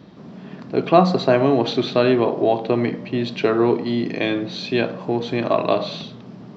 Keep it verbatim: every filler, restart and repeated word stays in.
The class assignment was to study about Walter Makepeace Gerard Ee and Syed Hussein Alatas